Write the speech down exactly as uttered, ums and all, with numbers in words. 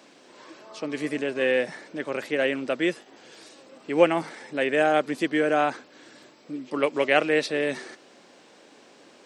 son difíciles de, de corregir ahí en un tapiz. Y bueno, la idea al principio era bloquearle ese,